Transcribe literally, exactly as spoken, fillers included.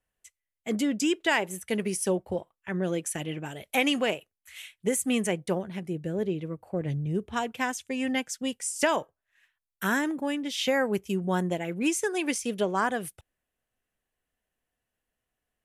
and do deep dives. It's going to be so cool. I'm really excited about it. Anyway, this means I don't have the ability to record a new podcast for you next week. So I'm going to share with you one that I recently received a lot of